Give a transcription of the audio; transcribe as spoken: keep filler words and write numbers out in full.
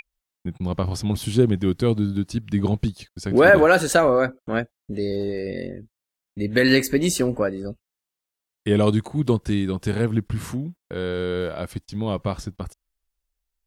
n'étendra pas forcément le sujet, mais des hauteurs de, de type des grands pics. C'est ça que ouais, voilà, c'est ça, ouais, ouais, ouais. Des, des belles expéditions, quoi, disons. Et alors, du coup, dans tes, dans tes rêves les plus fous, euh, effectivement, à part cette partie